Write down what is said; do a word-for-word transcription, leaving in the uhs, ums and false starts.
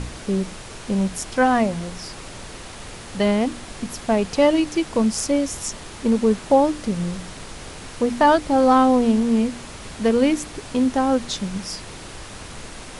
faith in its trials. Then its vitality consists in withholding it, without allowing it the least indulgence.